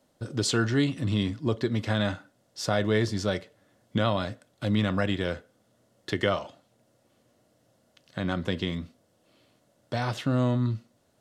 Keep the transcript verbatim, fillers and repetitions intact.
the surgery? And he looked at me kind of sideways. He's like, no, I, I mean, I'm ready to, to go. And I'm thinking, bathroom,